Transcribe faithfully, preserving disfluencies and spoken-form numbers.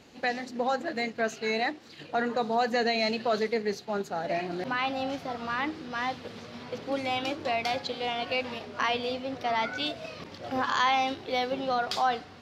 Parents बहुत ज़्यादा interest ले रहे हैं और उनका बहुत ज़्यादा यानी पॉजिटिव रिस्पॉन्स आ रहा है हमें। My name is Armaan, my school name is paradise children academy, I live in Karachi, I am eleven year old.